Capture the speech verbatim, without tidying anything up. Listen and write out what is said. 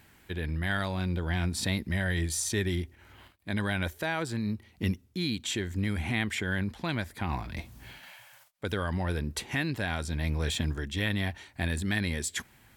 in Maryland, around Saint Mary's City, and around a thousand in each of New Hampshire and Plymouth Colony. But there are more than ten thousand English in Virginia and as many as